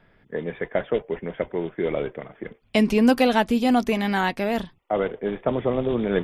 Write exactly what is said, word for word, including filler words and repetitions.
En ese caso, pues no se ha producido la detonación. Entiendo que el gatillo no tiene nada que ver. A ver, estamos hablando de un elemento